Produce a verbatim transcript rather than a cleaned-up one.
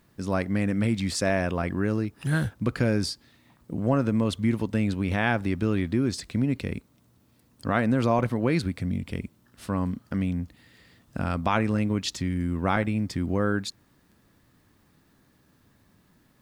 is like, man, it made you sad. Like, really? Yeah. Because one of the most beautiful things we have the ability to do is to communicate, right? And there's all different ways we communicate, from, I mean, uh, body language to writing to words.